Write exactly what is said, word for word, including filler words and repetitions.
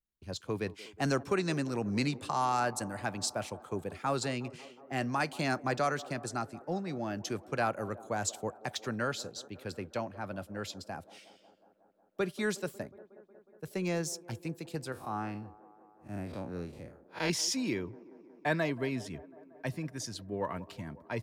has COVID, and they're putting them in little mini pods, and they're having special COVID housing. And my camp, my daughter's camp is not the only one to have put out a request for extra nurses because they don't have enough nursing staff. But here's the thing. The thing is, I think the kids are fine, and I don't really care. I see you, and I raise you. I think this is war on camp. I